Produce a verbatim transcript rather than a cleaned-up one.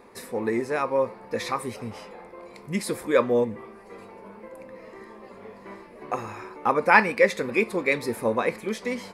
vorlese, aber das schaffe ich nicht. Nicht so früh am Morgen. Aber Dani, gestern Retro Games e V war echt lustig.